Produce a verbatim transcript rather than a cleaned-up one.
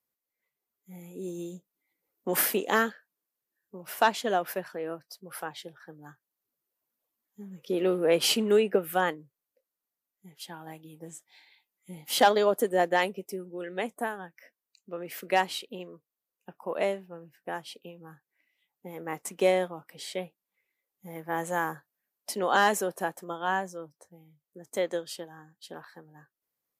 היא מופיעה, מופע שלה הופך להיות מופע של חמלה. כאילו שינוי גוון, אפשר להגיד. אז אפשר לראות את זה עדיין כתרגול מטה, רק במפגש עם הכואב, במפגש עם המאתגר או הקשה, ואז התנועה הזאת, ההתמרה הזאת, לתדר של החמלה.